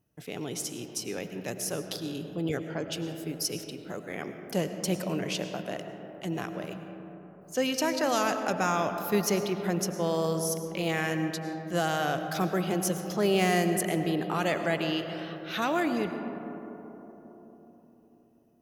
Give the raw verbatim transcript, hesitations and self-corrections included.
our families to eat too. I think that's so key when you're approaching a food safety program to take ownership of it in that way. So you talked a lot about food safety principles and the comprehensive plans and being audit ready. How are you